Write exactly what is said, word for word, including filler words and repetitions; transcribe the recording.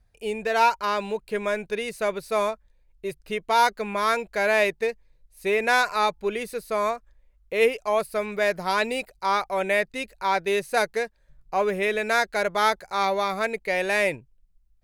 इन्दिरा आ मुख्यमंत्री सभ सँ इस्तीफाक मांग करैत सेना आ पुलिस सँ एहि असंवैधानिक आ अनैतिक आदेशक अवहेलना करबाक आह्वान कयलनि।